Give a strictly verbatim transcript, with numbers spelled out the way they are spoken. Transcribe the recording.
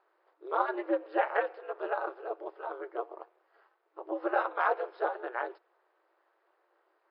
ما أنا قد زعلت إن فلان أبو فلان في قبره، أبو فلان ما عاد مسأل عنه.